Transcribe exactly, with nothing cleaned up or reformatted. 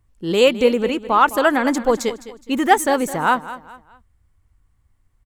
Late delivery, பார்சலும் நனஞ்சு போச்சு. இதுதான் சர்வீஸா?